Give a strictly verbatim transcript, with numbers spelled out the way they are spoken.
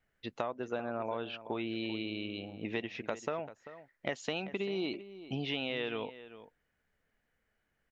digital, design analógico e, e verificação, é sempre engenheiro